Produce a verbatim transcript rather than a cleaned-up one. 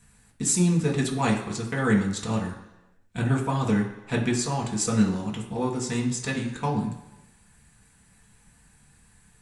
It seemed that his wife was a ferryman's daughter, and her father had besought his son-in-law to follow the same steady calling.